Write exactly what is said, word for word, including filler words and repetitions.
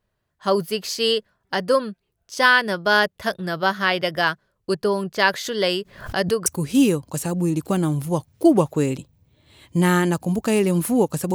ꯍꯧꯖꯤꯛꯁꯤ ꯑꯗꯨꯝ ꯆꯥꯅꯕ ꯊꯛꯅꯕ ꯍꯥꯏꯔꯒ ꯎꯇꯣꯡ ꯆꯥꯛꯁꯨ ꯂꯩ ꯑꯗꯨꯒ siku hiyo kwa sababu ilikuwa na mvua kubwa kweli na nakumbuka ile mvua kwa sababu